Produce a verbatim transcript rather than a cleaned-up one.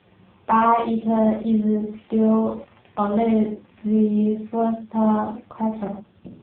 but it is still a lazy first quarter.